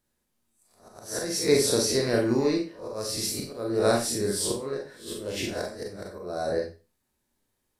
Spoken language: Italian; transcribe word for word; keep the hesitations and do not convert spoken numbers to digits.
Sarei stesso assieme a lui ho assistito al levarsi del sole sulla città tentacolare.